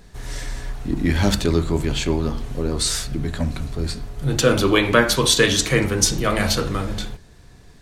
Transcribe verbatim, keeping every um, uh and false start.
You have to look over your shoulder, or else you become complacent. And in terms of wing backs, what stage is Kane Vincent-Young at at the moment?